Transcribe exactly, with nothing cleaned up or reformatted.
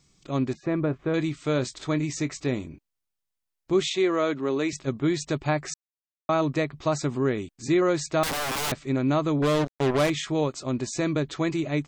on December thirty-first twenty sixteen. Bushiroad released a booster pack Style Deck Plus of Re. Zero Star Life in Another World. Away Schwartz on December twenty-eighth